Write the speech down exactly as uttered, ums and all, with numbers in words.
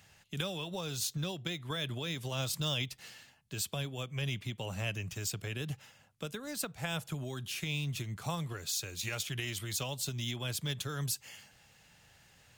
You know, it was no big red wave last night, despite what many people had anticipated. But there is a path toward change in Congress, as yesterday's results in the U S midterms